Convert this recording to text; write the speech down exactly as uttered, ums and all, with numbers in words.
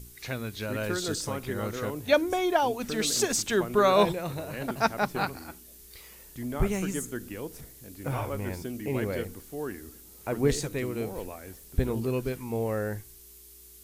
Return of the Jedi is just like hero trip. You made out with your sister, bro. Do not yeah, forgive their guilt, and do not oh, let man. their sin be anyway, wiped out before you. I wish that they would have been a little bit more